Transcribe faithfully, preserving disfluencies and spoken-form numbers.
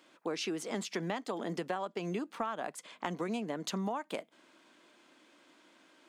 where she was instrumental in developing new products and bringing them to market.